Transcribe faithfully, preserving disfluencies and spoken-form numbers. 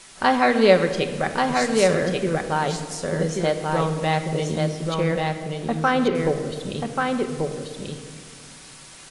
I hardly ever take breakfast. I hardly ever take breakfast, sir. With his head thrown back in his chair. I find it bores me. I find it bores me.